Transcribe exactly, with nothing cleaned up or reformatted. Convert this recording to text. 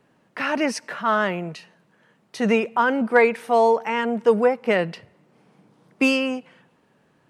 God is kind to the ungrateful and the wicked. Be